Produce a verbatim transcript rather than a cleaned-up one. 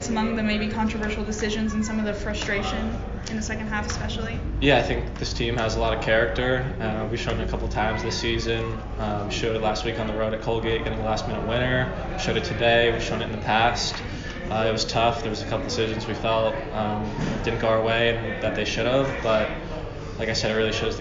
Among the maybe controversial decisions and some of the frustration in the second half especially? Yeah, I think this team has a lot of character. Uh, we've shown it a couple times this season. Um, we showed it last week on the road at Colgate, getting a last minute winner. We showed it today. We've shown it in the past. Uh, it was tough. There was a couple decisions we felt um, didn't go our way and that they should have, but like I said, it really shows